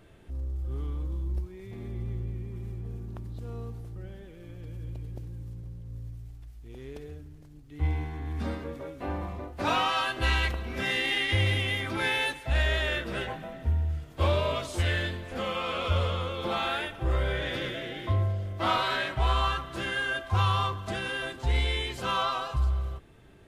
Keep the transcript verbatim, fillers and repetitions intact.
Who is a friend indeed? Connect me with heaven, oh Central, I pray. I want to talk to Jesus.